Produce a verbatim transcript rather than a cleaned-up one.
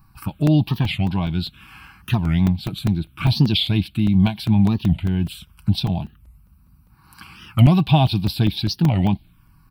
for all professional drivers, covering such things as passenger safety, maximum working periods, and so on. Another part of the SAFE system I want